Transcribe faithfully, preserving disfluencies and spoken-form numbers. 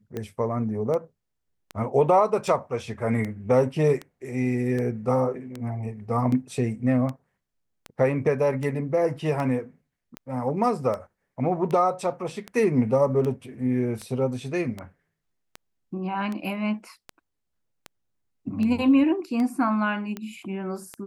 beş falan diyorlar. Yani o daha da çapraşık. Hani belki e, daha yani daha şey ne o? Kayınpeder gelin belki hani yani olmaz da ama bu daha çapraşık değil mi? Daha böyle e, sıra dışı değil mi? Yani evet, Hmm. bilemiyorum ki insanlar ne düşünüyor, nasıl